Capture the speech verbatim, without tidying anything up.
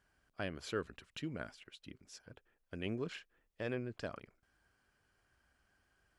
I am a servant of two masters, Stephen said, an English and an Italian.